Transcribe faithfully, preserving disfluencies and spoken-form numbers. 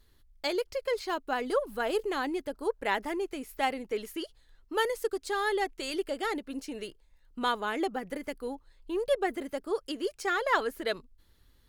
Electrical shop వాళ్ళు wire నాణ్యతకు ప్రాధాన్యత ఇస్తారని తెలిసి మనసుకు చాలా తేలికగా అనిపించింది. మా వాళ్ళ భద్రతకు, ఇంటి భద్రతకు ఇది చాలా అవసరం.